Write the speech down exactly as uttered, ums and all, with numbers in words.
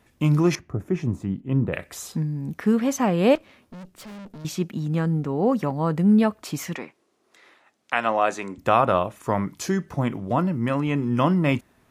English Proficiency Index. 음, 그 회사의 이천이십이 년도 영어 능력 지수를 Analyzing data from two point one million non-native